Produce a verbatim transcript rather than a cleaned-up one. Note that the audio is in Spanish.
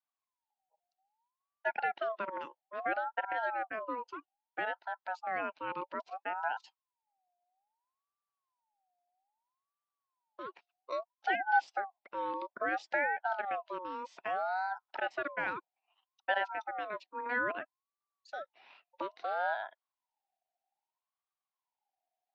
Sí, de que